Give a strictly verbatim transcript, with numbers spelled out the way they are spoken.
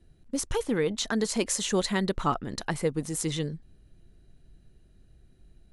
Miss Petheridge undertakes the shorthand department, I said with decision.